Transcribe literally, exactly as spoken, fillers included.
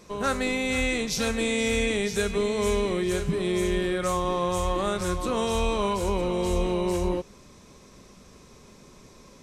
همیشه میده بوی پیران تو